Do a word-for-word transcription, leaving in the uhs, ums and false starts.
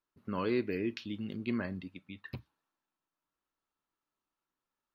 Neue Welt liegen im Gemeindegebiet.